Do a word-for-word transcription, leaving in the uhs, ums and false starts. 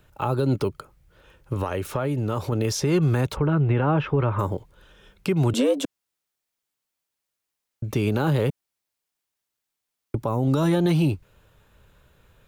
आगंतुक: वाई-फ़ाई न होने से मैं थोड़ा निराश हो रहा हूँ कि मुझे जो देना है पाऊँगा या नहीं।